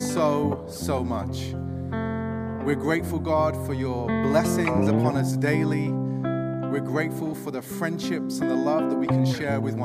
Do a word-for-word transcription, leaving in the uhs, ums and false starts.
so, so much. We're grateful, God, for your blessings upon us daily. We're grateful for the friendships and the love that we can share with one another.